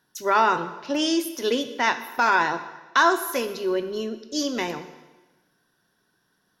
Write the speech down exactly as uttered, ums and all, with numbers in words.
It's wrong. Please delete that file. I'll send you a new email.